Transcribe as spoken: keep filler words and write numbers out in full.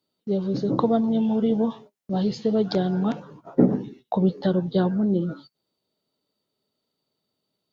yavuze ko bamwe muri bo bahise bajyanwa ku bitaro bya Munini